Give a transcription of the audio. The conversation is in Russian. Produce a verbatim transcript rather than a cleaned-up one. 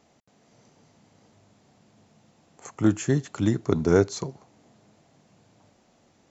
включить клипы децл